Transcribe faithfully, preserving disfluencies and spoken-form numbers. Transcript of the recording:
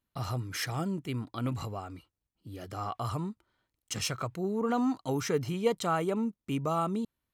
अहं शान्तिम् अनुभवामि यदा अहं चषकपूर्णम् औषधीयचायं पिबामि।